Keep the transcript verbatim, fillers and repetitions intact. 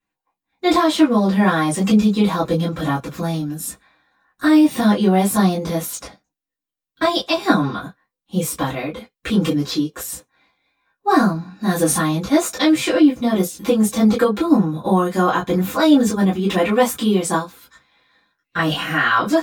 Natasha rolled her eyes and continued helping him put out the flames. I thought you were a scientist. I am, he sputtered, pink in the cheeks. Well, as a scientist, I'm sure you've noticed things tend to go boom or go up in flames whenever you try to rescue yourself. I have,